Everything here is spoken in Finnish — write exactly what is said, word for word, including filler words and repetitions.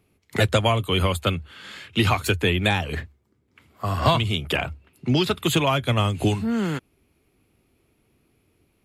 että valkoihoisten lihakset ei näy Aha. mihinkään. Muistatko silloin aikanaan, kun... Hmm.